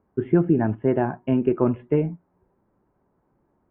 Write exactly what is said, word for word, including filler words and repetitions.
Institució financera en què conste: